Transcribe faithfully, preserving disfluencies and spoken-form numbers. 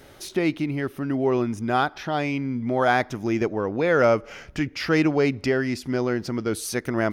Stake in here for New Orleans, not trying more actively that we're aware of to trade away Darius Miller and some of those second round